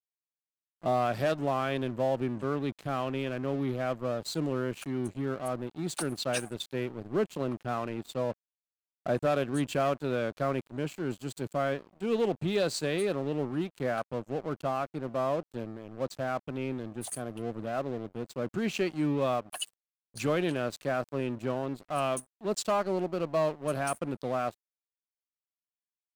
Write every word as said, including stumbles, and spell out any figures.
uh, headline involving Burleigh County, and I know we have a similar issue here on the eastern side of the state with Richland County. So I thought I'd reach out to the county commissioners just if I do a little P S A and a little recap of what we're talking about and, and what's happening, and just kind of go over that a little bit. So I appreciate you uh, joining us, Kathleen Jones. Uh, let's talk a little bit about what happened at the last